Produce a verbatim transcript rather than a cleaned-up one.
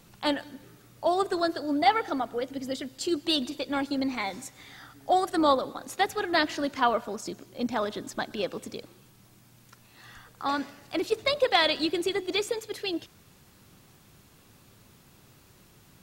And all of the ones that we'll never come up with because they're sort of too big to fit in our human heads, all of them all at once. That's what an actually powerful super intelligence might be able to do. Um, and if you think about it, you can see that the distance between